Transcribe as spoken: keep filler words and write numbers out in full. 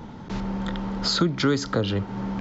суть джой скажи